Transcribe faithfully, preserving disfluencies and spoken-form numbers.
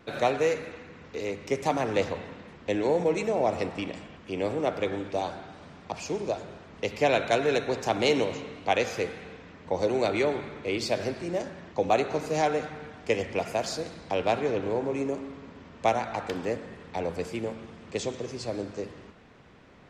Alcalde, eh, ¿qué está más lejos? ¿El Nuevo Molino o Argentina? Y no es una pregunta absurda. Es que al alcalde le cuesta menos, parece, coger un avión e irse a Argentina con varios concejales que desplazarse al barrio del Nuevo Molino para atender a los vecinos, que son precisamente